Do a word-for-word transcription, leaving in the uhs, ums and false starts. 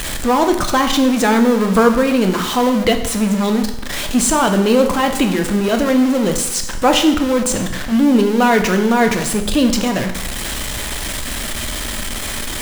Through all the clashing of his armor reverberating in the hollow depths of his helmet, he saw the mail-clad figure from the other end of the lists, rushing towards him, looming larger and larger as they came together.